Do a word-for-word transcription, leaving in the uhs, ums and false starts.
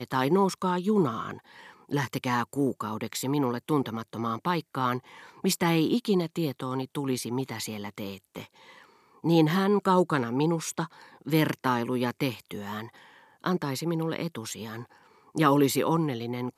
tai nouskaa junaan, lähtekää kuukaudeksi minulle tuntemattomaan paikkaan, mistä ei ikinä tietooni tulisi, mitä siellä teette. Niin hän kaukana minusta, vertailuja tehtyään, antaisi minulle etusijan ja olisi onnellinen